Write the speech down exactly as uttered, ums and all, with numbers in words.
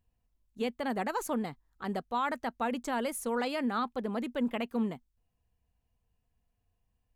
எத்தன தடவ சொன்னேன், அந்த பாடத்த படிச்சாலே சுளையா நாப்பது மதிப்பெண் கிடைக்கும்னு.